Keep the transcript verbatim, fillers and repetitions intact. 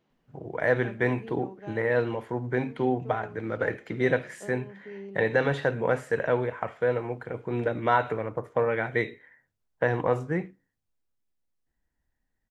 وقابل بنته اللي هي المفروض بنته بعد ما بقت كبيرة في السن. يعني ده مشهد مؤثر قوي حرفيا، أنا ممكن أكون دمعت وأنا بتفرج عليه. فاهم قصدي؟